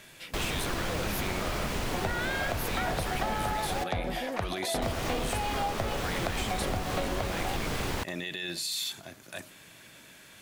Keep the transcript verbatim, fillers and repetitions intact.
Issues around the FEMA, FEMA's recently released some regulations on rulemaking, and it is, I, I